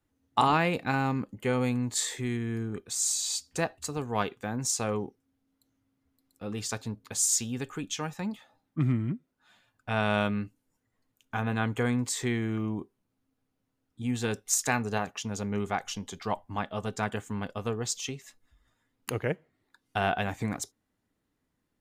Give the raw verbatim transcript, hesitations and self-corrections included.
I am going to step to the right then, so at least I can see the creature, I think. Mm-hmm. Um, and then I'm going to use a standard action as a move action to drop my other dagger from my other wrist sheath. Okay. Uh, and I think that's